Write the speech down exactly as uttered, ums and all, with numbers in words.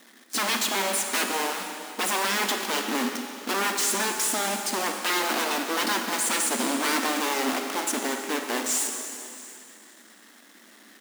Sir Richmond's bedroom was a large apartment in which sleep seemed to have been an admitted necessity rather than a principal purpose.